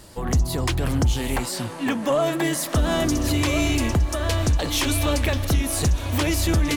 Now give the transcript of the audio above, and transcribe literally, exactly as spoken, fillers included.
Улетел первым же рейсом. Любовь без памяти, а чувства как птицы ввысь улетели.